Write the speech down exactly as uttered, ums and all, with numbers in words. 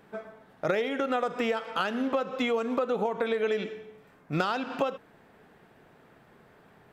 raid നടത്തിയ അൻപത്തി ഒൻപത് ഹോട്ടലുകളിൽ നാൽപ്പത്